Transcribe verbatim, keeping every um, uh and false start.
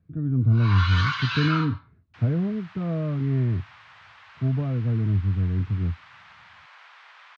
생각이 좀 달라져서 그때는 자유한국당의 고발 관련해서 제가 인터뷰했어요.